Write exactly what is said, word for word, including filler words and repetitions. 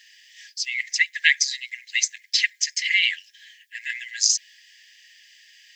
So you're going to take the vectors and you're going to place them tip to tail, and then there is